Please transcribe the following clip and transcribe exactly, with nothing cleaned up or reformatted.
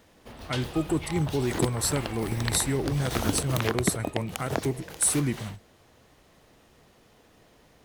Al poco tiempo de conocerlo inició una relación amorosa con Arthur Sullivan.